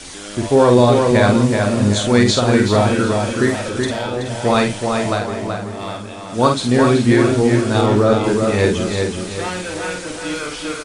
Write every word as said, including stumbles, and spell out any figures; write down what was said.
Before a log cabin and its wayside rider creaked white, white, once nearly beautiful, now rubbed at the edges.